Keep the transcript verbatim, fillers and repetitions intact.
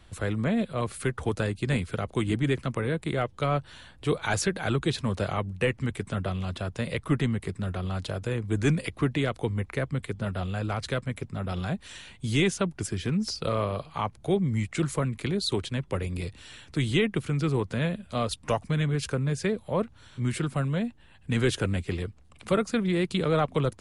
File में fit होता है कि नहीं। फिर आपको ये भी देखना पड़ेगा कि आपका जो एसेट एलोकेशन होता है, आप डेट में कितना डालना चाहते हैं, इक्विटी में कितना डालना चाहते हैं, विद इन इक्विटी आपको मिड कैप में कितना डालना है, लार्ज कैप में कितना डालना है, ये सब डिसीजंस आपको म्यूचुअल फंड के लिए सोचने पड़ेंगे। तो ये डिफरेंसेस होते हैं स्टॉक में निवेश करने से और म्यूचुअल फंड में निवेश करने के लिए। फर्क सिर्फ ये है कि अगर आपको लगता